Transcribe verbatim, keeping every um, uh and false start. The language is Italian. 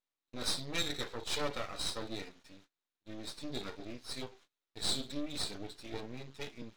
La simmetrica facciata a salienti, rivestita in laterizio, è suddivisa verticalmente in